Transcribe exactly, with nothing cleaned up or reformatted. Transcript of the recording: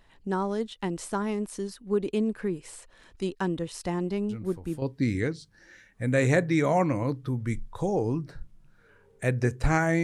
knowledge and sciences would increase, the understanding would be... For forty years, and I had the honor to be called at the time